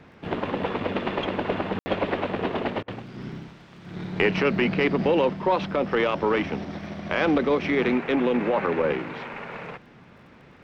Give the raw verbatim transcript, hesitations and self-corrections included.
It should be capable of cross-country operations and negotiating inland waterways.